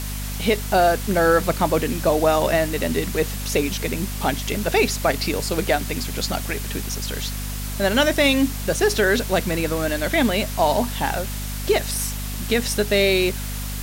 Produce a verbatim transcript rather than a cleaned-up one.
hit a nerve, the combo didn't go well, and it ended with Sage getting punched in the face by Teal. So again, things are just not great between the sisters. And then another thing, the sisters, like many of the women in their family, all have gifts. Gifts that they